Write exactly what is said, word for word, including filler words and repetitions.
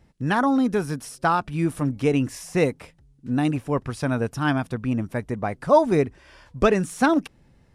Not only does it stop you from getting sick ninety-four percent of the time after being infected by COVID, but in some